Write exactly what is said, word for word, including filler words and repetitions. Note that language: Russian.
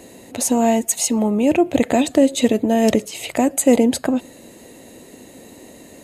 посылается всему миру при каждой очередной ратификации Римского